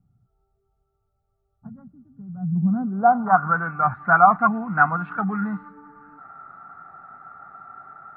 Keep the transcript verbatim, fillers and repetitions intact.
اگر کسی غیبت بکنه لن یقبل الله صلاته، نمازش قبول نیست.